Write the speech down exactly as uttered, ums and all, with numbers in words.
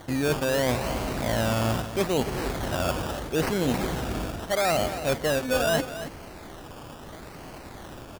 이것을 어, 계속 어, 열심히 살아갈 때는